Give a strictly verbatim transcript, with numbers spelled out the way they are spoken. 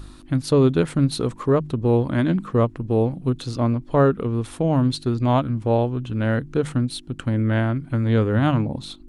And so the difference of corruptible and incorruptible, which is on the part of the forms, does not involve a generic difference between man and the other animals.